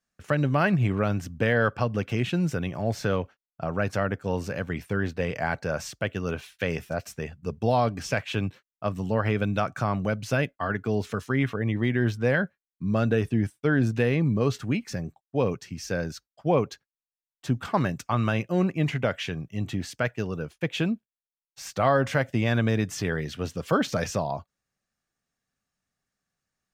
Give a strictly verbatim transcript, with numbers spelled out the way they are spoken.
a friend of mine. He runs Bear Publications, and he also uh, writes articles every Thursday at uh, Speculative Faith. That's the, the blog section of the lorehaven dot com website. Articles for free for any readers there, Monday through Thursday, most weeks. And quote, he says, quote, to comment on my own introduction into speculative fiction, Star Trek the Animated Series was the first I saw.